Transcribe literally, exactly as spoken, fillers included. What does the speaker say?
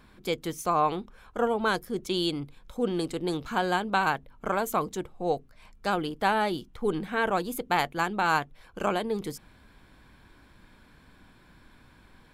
เจ็ดจุดสอง รองลงมาคือจีนทุน หนึ่งจุดหนึ่ง พันล้านบาทร้อยละ สองจุดหก เกาหลีใต้ทุนห้าร้อยยี่สิบแปดล้านบาทร้อยละ หนึ่งจุด